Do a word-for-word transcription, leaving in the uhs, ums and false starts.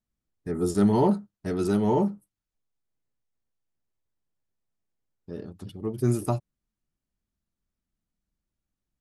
هيبقى زي ما هو هيبقى زي ما هو. إيه، انت مش المفروض بتنزل تحت؟